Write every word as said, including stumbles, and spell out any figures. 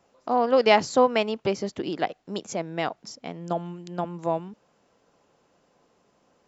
oh look there are so many places to eat like mix and melts and nom nom vom